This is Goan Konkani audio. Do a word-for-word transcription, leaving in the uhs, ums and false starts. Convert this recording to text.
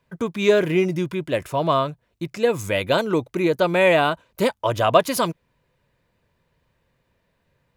पीअर टू पीअर रीण दिवपी प्लॅटफॉर्मांक इतल्या वेगान लोकप्रियता मेळ्ळ्या तें अजापाचें सामकें.